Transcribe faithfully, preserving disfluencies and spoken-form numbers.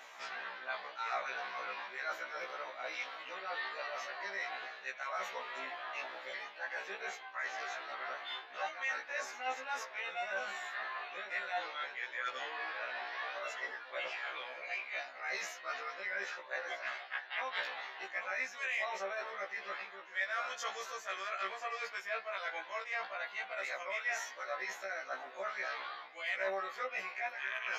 La, a, a ver, pudiera ser, pero ahí yo la, la, la saqué de, de Tabasco y, y la canción es preciosa, la verdad. No aumentes más las penas, el alma que te adora. Raíz, Mazatleca, dijo Pérez. Ok, y cantadísimo, vamos a ver un ratito aquí. Me da mucho gusto saludar. ¿Algún saludo especial para la Concordia? ¿Para quién? ¿Para su familia? Para la vista, la Concordia. Bueno. Revolución Mexicana.